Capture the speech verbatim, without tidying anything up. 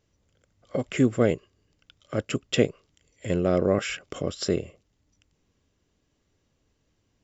Ocuvite Accucheck and La Roche Porsay